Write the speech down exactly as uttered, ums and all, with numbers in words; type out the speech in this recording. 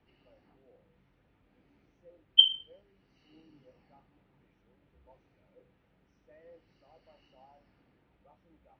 side by side, Russian government.